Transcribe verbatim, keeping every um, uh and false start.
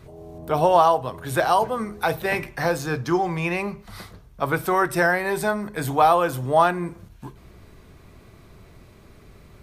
The whole album. Because the album, I think, has a dual meaning of authoritarianism as well as one